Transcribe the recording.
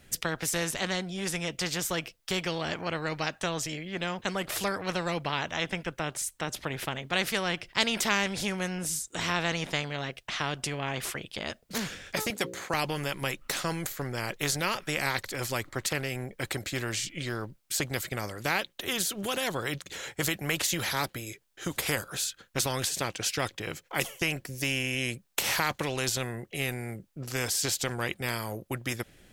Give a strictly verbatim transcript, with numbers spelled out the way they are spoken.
purposes and then using it to just like giggle at what a robot tells you, you know, and like flirt with a robot. I think that that's that's pretty funny. But I feel like anytime humans have anything, they're like, how do I freak it? I think the problem that might come from that is not the act of like pretending a computer's your significant other. That is whatever. It, if it makes you happy, who cares? As long as it's not destructive. I think the capitalism in the system right now would be the